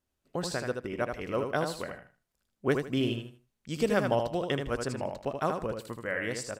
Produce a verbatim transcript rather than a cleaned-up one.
or send the data payload elsewhere. With Beam, you can have multiple inputs and multiple outputs for various steps